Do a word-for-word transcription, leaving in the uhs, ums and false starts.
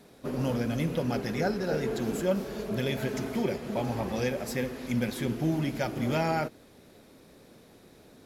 Un ordenamiento material de la distribución de la infraestructura. Vamos a poder hacer inversión pública, privada.